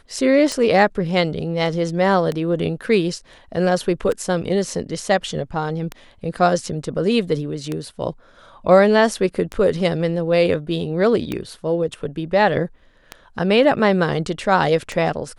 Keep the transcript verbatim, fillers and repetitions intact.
seriously apprehending that his malady would increase unless we put some innocent deception upon him and caused him to believe that he was useful, or unless we could put him in the way of being really useful, which would be better, I made up my mind to try if Traddles